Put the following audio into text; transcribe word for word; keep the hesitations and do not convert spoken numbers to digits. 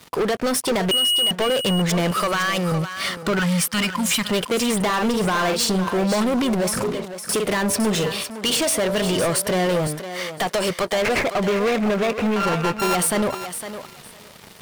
K udatnosti na poli i mužném chování. Podle historiků však někteří z dávných válečníků mohli být ve skutečnosti transmuži, píše server The Australian. Tato hypotéza se objevuje v nové knize Děti Jasanu